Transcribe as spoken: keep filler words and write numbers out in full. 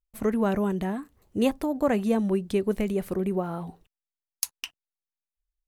bũrũri wa Rwanda nĩ atongoragia mũingĩ gũtheria bũrũri wao.